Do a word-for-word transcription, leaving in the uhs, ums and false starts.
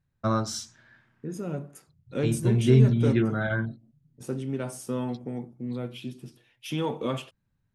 Elas Exato. Antes entram não em tinha delírio, tanto né? essa admiração com, com os artistas. Tinha, eu acho